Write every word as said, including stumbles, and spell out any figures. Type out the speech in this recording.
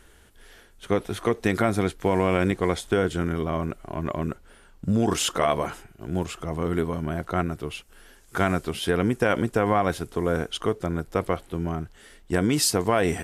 Skottien kansallispuolueella ja Nicola Sturgeonilla on, on, on murskaava, murskaava ylivoima ja kannatus, kannatus siellä. Mitä, mitä vaaleissa tulee Skotlanille tapahtumaan ja missä vaihe,